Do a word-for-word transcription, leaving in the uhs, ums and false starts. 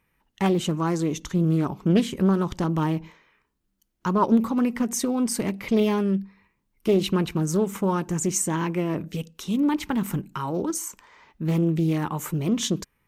Ehrlicherweise, ich trainiere auch mich immer noch dabei. Aber um Kommunikation zu erklären, gehe ich manchmal so vor, dass ich sage, wir gehen manchmal davon aus, wenn wir auf Menschen